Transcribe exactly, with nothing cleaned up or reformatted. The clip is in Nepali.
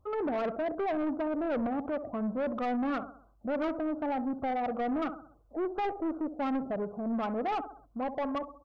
भरपर्दो ऊर्जाले माटो खनजोत गर्न र रोपाइँका लागि तयार गर्न कुशल कृषि श्रमिकहरू छन् भनेर म त